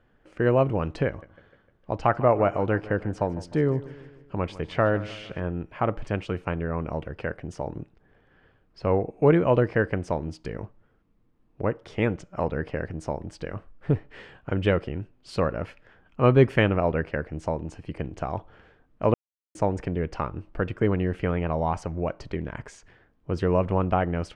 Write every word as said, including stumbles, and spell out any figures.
for your loved one too. I'll talk about what elder care consultants do, how much they charge, and how to potentially find your own elder care consultant. So what do elder care consultants do? What can't elder care consultants do? I'm joking, sort of. I'm a big fan of elder care consultants, if you couldn't tell. Elder care consultants can do a ton, particularly when you're feeling at a loss of what to do next. Was your loved one diagnosed